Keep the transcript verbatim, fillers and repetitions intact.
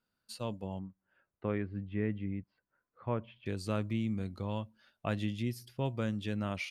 sobą. To jest dziedzic. Chodźcie, zabijmy go, a dziedzictwo będzie nasze.